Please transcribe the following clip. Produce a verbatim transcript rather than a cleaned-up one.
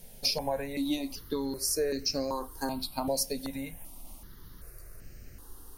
شماره یک دو سه چهار پنج تماس بگیری.